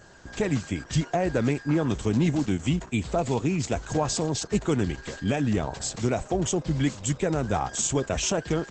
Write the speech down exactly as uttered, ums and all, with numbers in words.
Qualité qui aide à maintenir notre niveau de vie et favorise la croissance économique. L'Alliance de la fonction publique du Canada souhaite à chacun